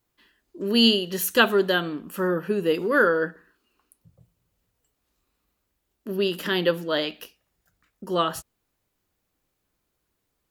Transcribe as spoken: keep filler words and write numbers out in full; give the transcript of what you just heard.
we discovered them for who they were, we kind of, like, glossed.